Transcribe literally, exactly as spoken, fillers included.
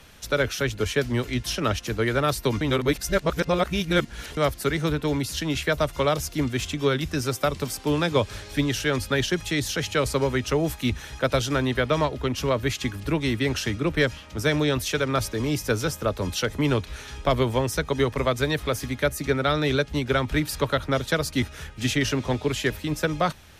cztery sześć do siedmiu i trzynaście do jedenastu. W Zurichu tytuł mistrzyni świata w kolarskim wyścigu elity ze startu wspólnego, finiszując najszybciej z sześcioosobowej czołówki. Katarzyna Niewiadoma ukończyła wyścig w drugiej większej grupie, zajmując siedemnaste miejsce ze stratą trzech minut. Paweł Wąsek objął prowadzenie w klasyfikacji generalnej letniej Grand Prix w skokach narciarskich w dzisiejszym konkursie w Hinzenbach.